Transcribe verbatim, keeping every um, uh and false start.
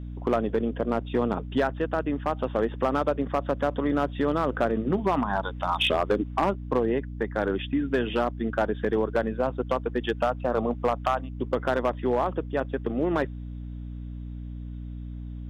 la nivel internațional. Piațeta din fața sau esplanada din fața Teatrului Național, care nu va mai arăta așa. Avem alt proiect pe care îl știți deja, prin care se reorganizează toată vegetația, rămân platanii, după care va fi o altă piațetă mult mai